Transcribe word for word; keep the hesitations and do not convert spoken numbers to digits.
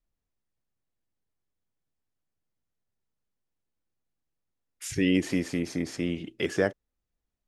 Sí, sí, sí, sí, sí. Ese